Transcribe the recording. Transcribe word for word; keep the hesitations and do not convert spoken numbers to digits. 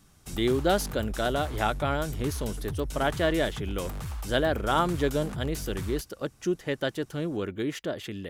देवदास कनकाला ह्या काळांत हे संस्थेचो प्राचार्य आशिल्लो, जाल्यार राम जगन आनी सर्गेस्त अच्युथ हे ताचे थंय वर्गइश्ट आशिल्ले.